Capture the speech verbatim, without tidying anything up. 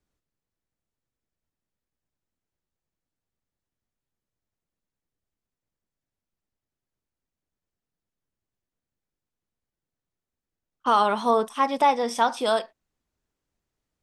好，然后他就带着小企鹅